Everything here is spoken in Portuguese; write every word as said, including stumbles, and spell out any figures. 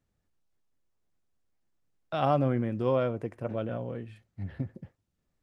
Ah, não emendou? É, vou ter que trabalhar hoje.